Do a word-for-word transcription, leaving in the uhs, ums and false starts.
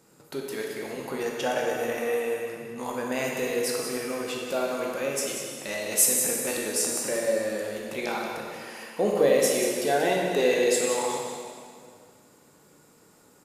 Tutti, perché comunque viaggiare, vedere nuove mete, scoprire nuove città, nuovi paesi è sempre bello, è sempre intrigante. Comunque sì, ultimamente sono